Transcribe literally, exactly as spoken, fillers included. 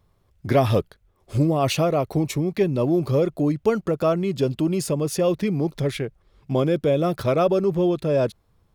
ગ્રાહક, "હું આશા રાખું છું કે નવું ઘર કોઈપણ પ્રકારની જંતુની સમસ્યાઓથી મુક્ત હશે. મને પહેલાં ખરાબ અનુભવો થયા છે."